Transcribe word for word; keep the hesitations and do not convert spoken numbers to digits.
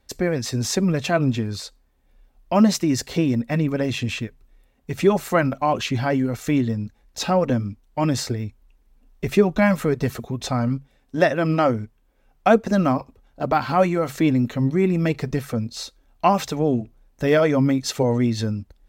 experiencing similar challenges. Honesty is key in any relationship. If your friend asks you how you are feeling, tell them honestly. If you're going through a difficult time, let them know. Opening up about how you are feeling can really make a difference. After all, they are your mates for a reason.